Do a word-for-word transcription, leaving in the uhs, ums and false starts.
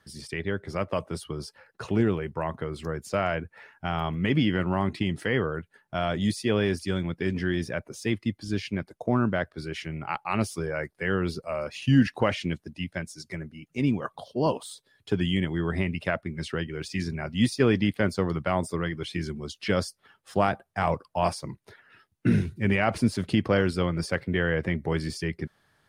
State here, because I thought this was clearly Broncos' right side, um, maybe even wrong team favored. Uh, U C L A is dealing with injuries at the safety position, at the cornerback position. I, honestly, like there's a huge question if the defense is going to be anywhere close to the unit we were handicapping this regular season. Now, the U C L A defense over the balance of the regular season was just flat out awesome. In the absence of key players, though, in the secondary, I think Boise State could